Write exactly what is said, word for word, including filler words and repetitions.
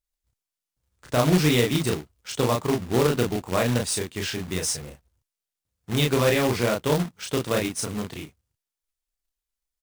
К тому же я видел, что вокруг города буквально все кишит бесами. Не говоря уже о том, что творится внутри.